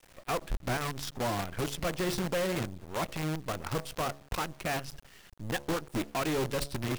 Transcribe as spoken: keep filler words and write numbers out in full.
Outbound Squad, hosted by Jason Bay and brought to you by the HubSpot Podcast Network, the audio destination